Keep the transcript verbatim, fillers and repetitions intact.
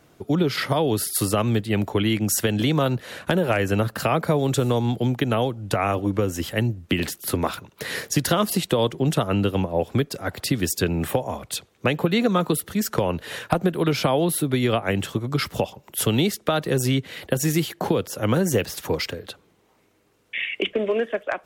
Ulle Schaus zusammen mit ihrem Kollegen Sven Lehmann eine Reise nach Krakau unternommen, um genau darüber sich ein Bild zu machen. Sie traf sich dort unter anderem auch mit Aktivistinnen vor Ort. Mein Kollege Markus Prieskorn hat mit Ulle Schaus über ihre Eindrücke gesprochen. Zunächst bat er sie, dass sie sich kurz einmal selbst vorstellt. Ich bin Bundestagsabgeordnete